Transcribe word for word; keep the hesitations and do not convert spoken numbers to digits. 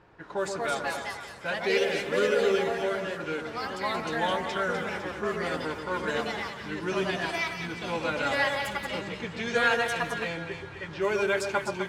Your course of balance. That data is really, really important for the, for the long-term improvement of our program. We really need to, need to fill that out. So if you could do that and, and enjoy the next couple of weeks.